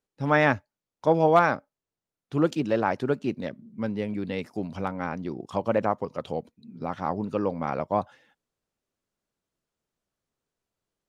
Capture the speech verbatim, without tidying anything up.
ทำไมอะ? ก็เพราะว่าธุรกิจหลาย ๆ ธุรกิจเนี่ย มันยังอยู่ในกลุ่มพลังงานอยู่ เขาก็ได้รับผลกระทบ ราคาหุ้นก็ลงมา แล้วก็